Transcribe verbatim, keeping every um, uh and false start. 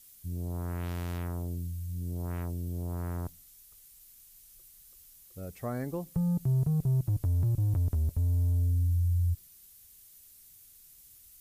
The triangle.